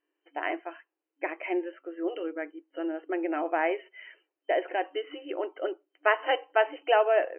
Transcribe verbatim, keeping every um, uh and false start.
es da einfach gar keine Diskussion darüber gibt, sondern dass man genau weiß, da ist gerade busy und, und was halt, was ich glaube,